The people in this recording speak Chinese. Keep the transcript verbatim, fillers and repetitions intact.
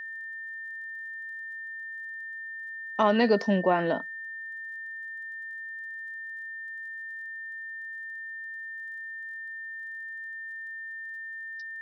哦，那个通关了。